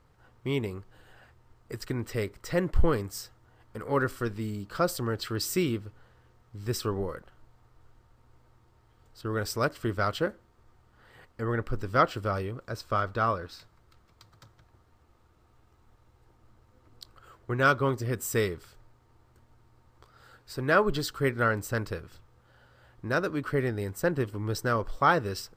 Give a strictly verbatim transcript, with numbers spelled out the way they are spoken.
meaning it's going to take ten points in order for the customer to receive this reward. So we're going to select free voucher, and we're going to put the voucher value as five dollars. We're now going to hit save. So now we just created our incentive. Now that we've created the incentive, we must now apply this